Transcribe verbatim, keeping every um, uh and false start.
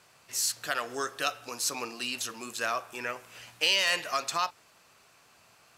It's kind of worked up when someone leaves or moves out, you know. And on top